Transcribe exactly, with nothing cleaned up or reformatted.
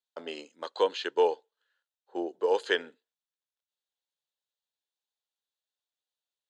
ממקום שבו הוא באופן